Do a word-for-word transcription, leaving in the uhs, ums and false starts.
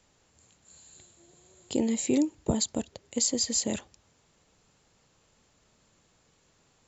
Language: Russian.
кинофильм паспорт ссср